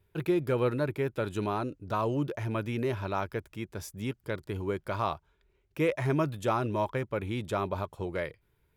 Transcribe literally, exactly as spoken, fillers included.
کے گورنر کے ترجمان داؤد احمدی نے ہلاکت کی تصدیق کرتے ہوئے کہا کہ احمد جان موقع پر ہی جاں بحق ہو گئے۔